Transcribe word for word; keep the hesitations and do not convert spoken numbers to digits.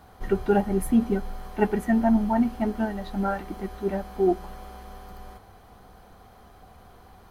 Las estructuras del sitio representan un buen ejemplo de la llamada arquitectura Puuc.